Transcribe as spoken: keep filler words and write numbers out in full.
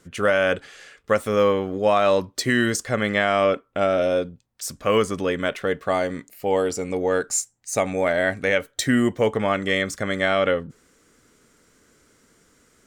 Dread. Breath of the Wild two's coming out. Uh, supposedly Metroid Prime four is in the works somewhere. They have two Pokemon games coming out, a